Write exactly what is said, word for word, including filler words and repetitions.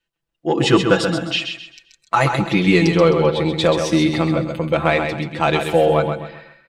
What was your best match? I could really enjoy watching Chelsea come back from behind to beat Cardiff four one.